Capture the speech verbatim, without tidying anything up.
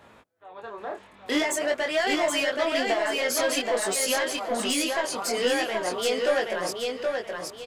La Secretaría de Gobierno brindará atención psicosocial y jurídica, subsidio de arrendamiento, de tratamiento, de tratamiento.